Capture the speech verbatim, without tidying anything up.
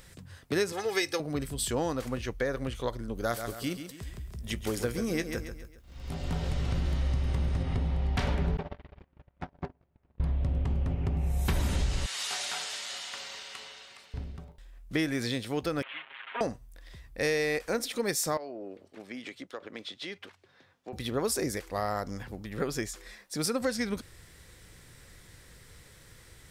Beleza? Vamos ver então como ele funciona, como a gente opera, como a gente coloca ele no gráfico aqui, depois da vinheta. Beleza, gente, voltando aqui. Bom, é, antes de começar o, o vídeo aqui, propriamente dito, vou pedir pra vocês, é claro, né? Vou pedir pra vocês. Se você não for inscrito no